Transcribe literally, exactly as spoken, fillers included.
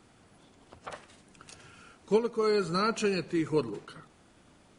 Koliko je značenje tih odluka?